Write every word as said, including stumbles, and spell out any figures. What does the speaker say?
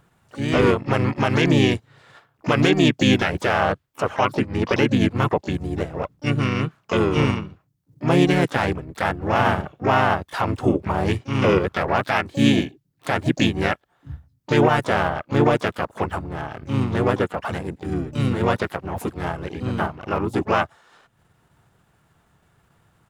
เออมันมันไม่มีมันไม่มีปีไหนจะสะท้อนสิ่งนี้ไปได้ดีมากกว่าปีนี้แล้วอ่ะเออไม่แน่ใจเหมือนกันว่าว่าทำถูกไหมเออแต่ว่าการที่การที่ปีเนี้ยไม่ว่าจะไม่ว่าจะกับคนทำงานไม่ว่าจะกับแผนกอื่นๆไม่ว่าจะกับน้องฝึกงานอะไรเองก็ตามเรารู้สึกว่า